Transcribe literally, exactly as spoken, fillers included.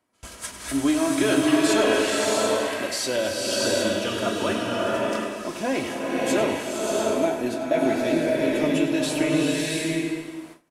And we are good. So, let's uh, jump out of the way. Okay, so that is everything that comes with this three D